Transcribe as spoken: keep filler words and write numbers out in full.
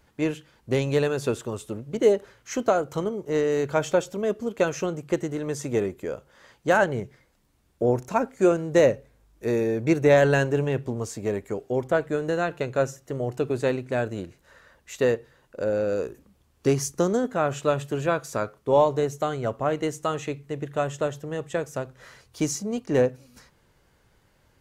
bir dengeleme söz konusudur. Bir de şu tanım e, karşılaştırma yapılırken şuna dikkat edilmesi gerekiyor. Yani ortak yönde e, bir değerlendirme yapılması gerekiyor. Ortak yönde derken kastettiğim ortak özellikler değil. İşte e, destanı karşılaştıracaksak, doğal destan, yapay destan şeklinde bir karşılaştırma yapacaksak kesinlikle